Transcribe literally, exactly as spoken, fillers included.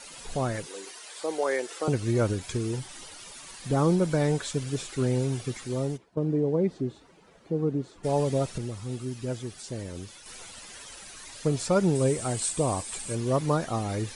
quietly, some way in front of the other two, down the banks of the stream which runs from the oasis till it is swallowed up in the hungry desert sands, when suddenly I stopped and rubbed my eyes